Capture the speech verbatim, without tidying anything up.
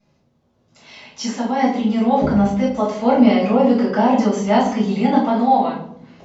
Часовая тренировка на степ-платформе, аэробика, кардио, связка. Елена Панова.